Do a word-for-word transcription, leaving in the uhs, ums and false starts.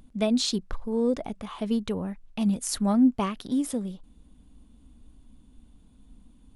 Then she pulled at the heavy door, and it swung back easily.